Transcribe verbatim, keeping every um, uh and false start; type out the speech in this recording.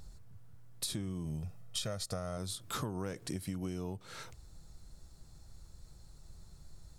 to chastise, correct, if you will,